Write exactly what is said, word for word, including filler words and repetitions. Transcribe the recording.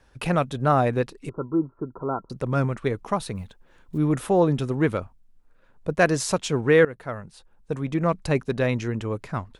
We cannot deny that if a bridge should collapse at the moment we are crossing it, we would fall into the river, but that is such a rare occurrence that we do not take the danger into account.